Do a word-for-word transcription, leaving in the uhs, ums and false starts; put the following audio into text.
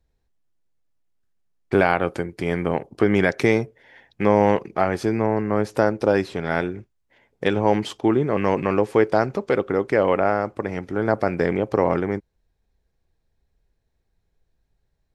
Claro, te entiendo. Pues mira que no, a veces no, no es tan tradicional el homeschooling o no, no lo fue tanto, pero creo que ahora, por ejemplo, en la pandemia probablemente